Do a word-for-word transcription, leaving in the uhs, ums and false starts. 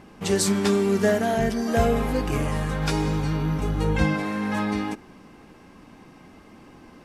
Just knew that I'd love again.